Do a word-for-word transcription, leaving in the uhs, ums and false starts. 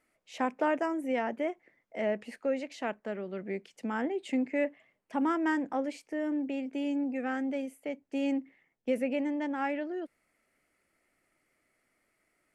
Şartlardan ziyade e, psikolojik şartlar olur büyük ihtimalle. Çünkü tamamen alıştığın, bildiğin, güvende hissettiğin gezegeninden ayrılıyorsun.